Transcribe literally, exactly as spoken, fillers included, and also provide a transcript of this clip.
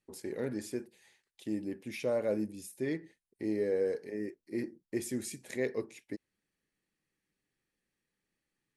C'est un des sites qui est les plus chers à aller visiter et, euh, et, et, et c'est aussi très occupé.